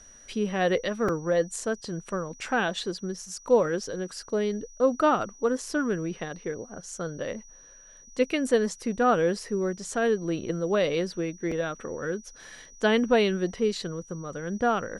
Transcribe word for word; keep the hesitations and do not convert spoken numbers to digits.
if he had ever read such infernal trash as Missus Gore's, and exclaimed, "Oh God, what a sermon we had here last Sunday." Dickens and his two daughters, who were decidedly in the way, as we agreed afterwards, dined by invitation with the mother and daughter.